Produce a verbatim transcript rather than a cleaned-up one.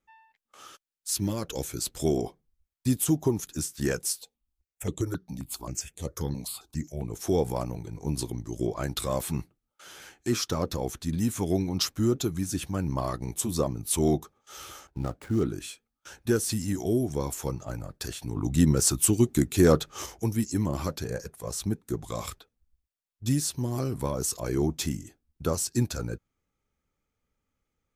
Smart Office Pro. Die Zukunft ist jetzt, verkündeten die zwanzig Kartons, die ohne Vorwarnung in unserem Büro eintrafen. Ich starrte auf die Lieferung und spürte, wie sich mein Magen zusammenzog. Natürlich. Der C E O war von einer Technologiemesse zurückgekehrt und wie immer hatte er etwas mitgebracht. Diesmal war es I O T, das Internet